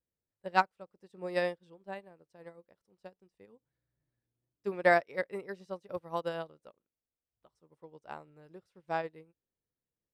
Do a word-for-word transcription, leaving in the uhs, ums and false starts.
de raakvlakken tussen milieu en gezondheid. Nou, dat zijn er ook echt ontzettend veel. Toen we daar eer, in eerste instantie over hadden, hadden we het, dachten we bijvoorbeeld aan uh, luchtvervuiling.